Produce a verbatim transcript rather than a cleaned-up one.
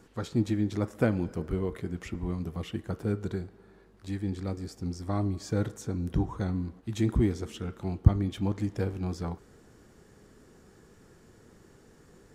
Właśnie dziewięć lat temu to było, kiedy przybyłem do waszej katedry. Dziewięć lat jestem z wami sercem, duchem i dziękuję za wszelką pamięć modlitewną, za